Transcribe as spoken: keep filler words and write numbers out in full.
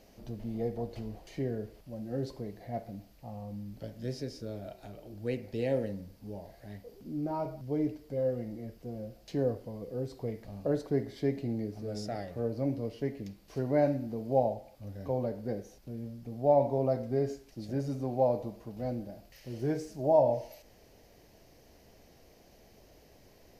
to be able to cheer when earthquake happen. Um, but this is a, a weight-bearing wall, right? Not weight-bearing, it's the shear for earthquake. Oh. Earthquake shaking is a horizontal shaking. Prevent the wall okay. go like this. So if the wall go like this, so sure. this is the wall to prevent that. So this wall